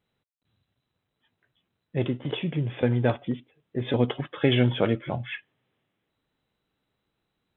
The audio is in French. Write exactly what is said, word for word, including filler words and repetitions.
Elle est issue d'une famille d'artistes et se retrouve très jeune sur les planches.